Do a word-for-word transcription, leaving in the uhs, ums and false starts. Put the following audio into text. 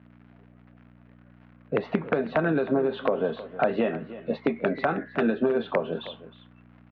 Estic pensant en les meves coses, agent, estic pensant en les meves coses.